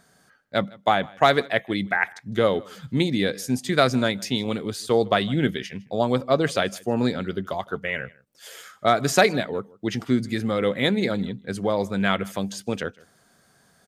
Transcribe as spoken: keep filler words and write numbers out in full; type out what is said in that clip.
uh, by private equity-backed Go Media since two thousand nineteen, when it was sold by Univision, along with other sites formerly under the Gawker banner. Uh, the site network, which includes Gizmodo and The Onion, as well as the now-defunct Splinter,